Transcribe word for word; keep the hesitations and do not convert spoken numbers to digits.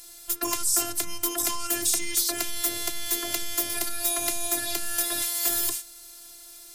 واسه تو بخور شیشه